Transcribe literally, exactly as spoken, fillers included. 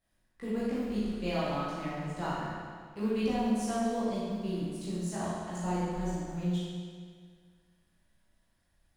Could Wickham beat the fail not to marry his daughter, it would be done with so little inconvenience to himself as by the present arrangement.